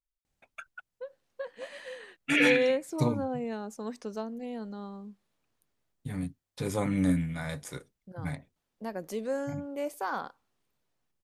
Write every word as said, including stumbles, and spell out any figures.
えー、そうそう。なんや。その人残念やな。いや、めっちゃ残念なやつ。はな、い。なんか自はい。分でさ、